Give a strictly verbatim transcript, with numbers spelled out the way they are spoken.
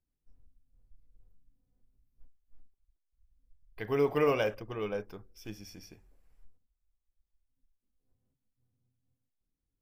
Che quello, quello l'ho letto, quello l'ho letto. Sì, sì, sì, sì.